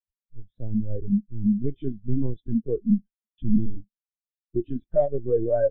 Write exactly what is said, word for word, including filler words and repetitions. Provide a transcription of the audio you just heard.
of songwriting in, which is the most important to me, which is probably why